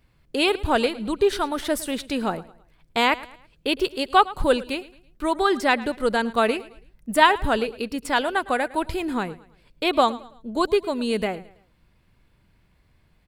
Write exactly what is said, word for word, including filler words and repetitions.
এর ফলে দুটি সমস্যা সৃষ্টি হয়, এক, এটি একক খোলকে প্রবল জাড্য প্রদান করে, যার ফলে এটি চালনা করা কঠিন হয় এবং গতি কমিয়ে দেয়।